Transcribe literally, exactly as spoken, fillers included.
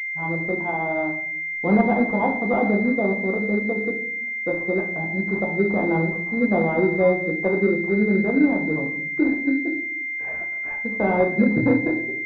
عملت لها، وانا بقى انت عارفه بقى جديده وحوارات جديده وكده. بس لا، انت صاحبتي انا عرفتي لو عايزه تاخدي الكريم من دمي اعمليها لي. ساعدني.